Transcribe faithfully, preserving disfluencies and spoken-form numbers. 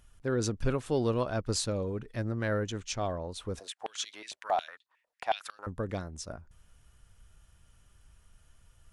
There is a pitiful little episode in the marriage of Charles with his Portuguese bride, Catherine of Braganza.